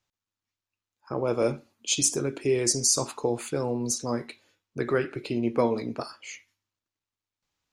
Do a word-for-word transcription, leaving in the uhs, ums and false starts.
However, she still appears in softcore films like "The Great Bikini Bowling Bash".